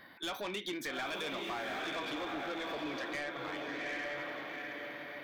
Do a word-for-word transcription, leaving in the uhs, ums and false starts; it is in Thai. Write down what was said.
แล้วคนที่กินเสร็จแล้วแล้วเดินออกไปที่เขาคิดว่ากูเพื่อนไม่ครบมึงจะแก้ปัญหา